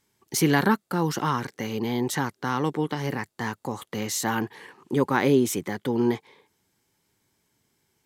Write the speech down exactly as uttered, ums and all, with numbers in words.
sillä rakkaus aarteineen saattaa lopulta herättää kohteessaan, joka ei sitä tunne,